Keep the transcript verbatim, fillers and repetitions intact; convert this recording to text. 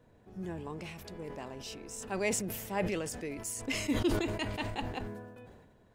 No longer have to wear ballet shoes. I wear some fabulous boots.